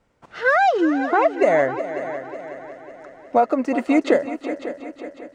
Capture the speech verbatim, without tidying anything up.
Hi! Hi there! Welcome to the future.